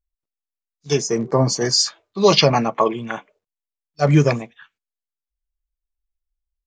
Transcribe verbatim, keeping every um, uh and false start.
Desde entonces, todos llaman a Paulina "la Viuda Negra".